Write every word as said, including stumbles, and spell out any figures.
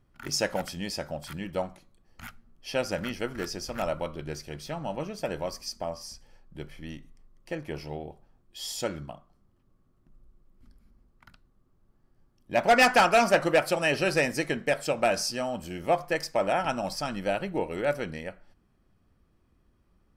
Et ça continue, ça continue. Donc, chers amis, je vais vous laisser ça dans la boîte de description, mais on va juste aller voir ce qui se passe depuis quelques jours seulement. La première tendance de la couverture neigeuse indique une perturbation du vortex polaire annonçant un hiver rigoureux à venir